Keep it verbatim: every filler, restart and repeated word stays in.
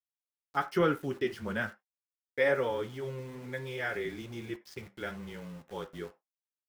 actual footage mo na. Pero yung nangyayari, linilip sync lang yung audio.